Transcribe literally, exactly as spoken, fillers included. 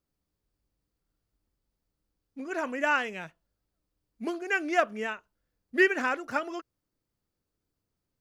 มึงก็ทำไม่ได้ไงมึงก็นั่งเงียบเงี้ยมีปัญหาทุกครั้งมึงก็